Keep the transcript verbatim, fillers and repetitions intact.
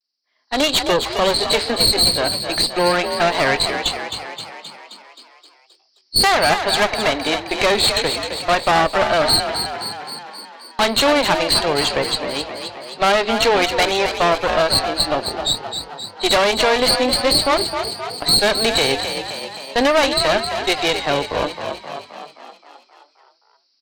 and each book follows a different sister exploring her heritage. Sarah has recommended The Ghost Tree by Barbara Ursula. I enjoy having stories read to me, and I have enjoyed many of Barbara Erskine's novels. Did I enjoy listening to this one? I certainly did. The narrator, Vivian Helbron.